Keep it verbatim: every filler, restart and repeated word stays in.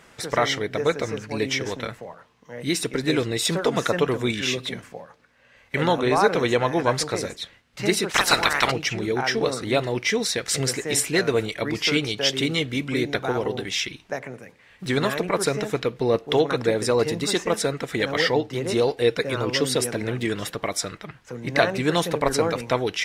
спрашивает об этом для чего-то. Есть определенные симптомы, которые вы ищете. И многое из этого я могу вам сказать. десять процентов тому, чему я учу вас, я научился в смысле исследований, обучения, чтения Библии и такого рода вещей. девяносто процентов это было то, когда я взял эти десять процентов, и я пошел и делал это, и научился остальным девяноста процентам. Итак, девяносто процентов того,